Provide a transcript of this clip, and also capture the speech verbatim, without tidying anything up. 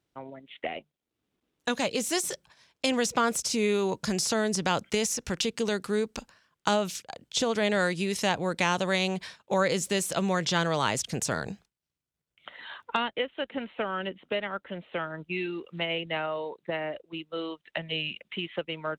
on Wednesday. Okay. Is this in response to concerns about this particular group of children or youth that were gathering, or is this a more generalized concern? Uh, it's a concern. It's been our concern. You may know that we moved a new piece of emergency